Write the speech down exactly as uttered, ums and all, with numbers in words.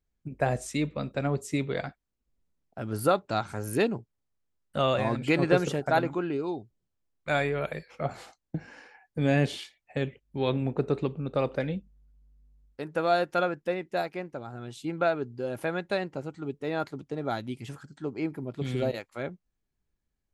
انت هتسيبه؟ انت ناوي تسيبه يعني؟ آه، بالظبط هخزنه. اه ما هو يعني مش الجني ناوي ده مش تصرف هيطلع حاجة لي منه. كل يوم. ايوه ايوه فاهم. ماشي حلو، وممكن تطلب منه طلب تاني. انت بقى الطلب التاني بتاعك انت، ما احنا ماشيين بقى بد... فاهم؟ انت انت هتطلب التاني، انا هطلب التاني بعديك، اشوفك هتطلب ايه، يمكن ما اطلبش امم زيك، فاهم؟